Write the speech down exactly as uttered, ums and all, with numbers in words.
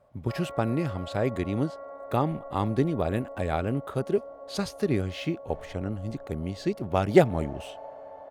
بہٕ چھس پننہ ہمسایہ گری منٛز کم آمدنی والین عیالن خٲطرٕ سستہٕ رہٲیشی آپشنن ہنٛز کمی سۭتۍ واریاہ مایوس۔